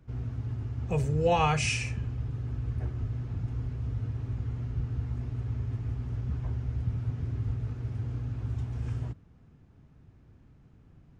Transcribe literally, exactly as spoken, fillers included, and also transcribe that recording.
of wash